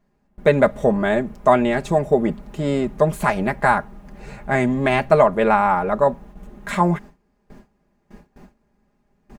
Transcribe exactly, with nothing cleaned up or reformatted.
เป็นแบบผมไหมตอนเนี้ยช่วงโควิดที่ต้องใส่หน้ากากไอ้แมสตลอดเวลาแล้วก็เข้า